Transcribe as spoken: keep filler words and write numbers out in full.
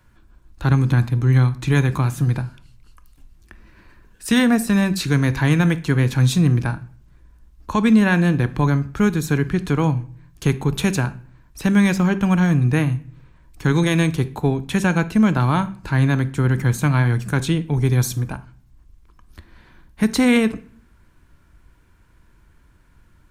다른 분들한테 물려드려야 될 것 같습니다. 씨엠에스는 지금의 다이나믹 기업의 전신입니다. 커빈이라는 래퍼 겸 프로듀서를 필두로 개코, 최자 세 명에서 활동을 하였는데 결국에는 개코, 최자가 팀을 나와 다이나믹 듀오를 결성하여 여기까지 오게 되었습니다. 해체에